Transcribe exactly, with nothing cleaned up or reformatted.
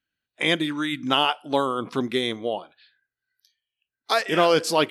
Andy Reid not learn from game one? I, you know, it's like